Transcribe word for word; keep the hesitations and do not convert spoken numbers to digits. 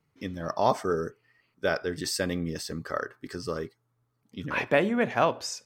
in their offer that they're just sending me a SIM card because like, you know, I bet you it helps.